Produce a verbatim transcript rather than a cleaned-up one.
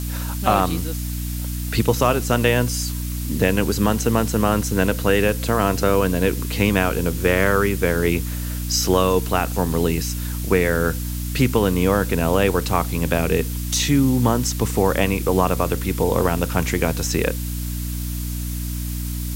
Oh, um, Jesus. People saw it at Sundance. Then it was months and months and months, and then it played at Toronto, and then it came out in a very, very slow platform release where people in New York and L A were talking about it two months before any a lot of other people around the country got to see it.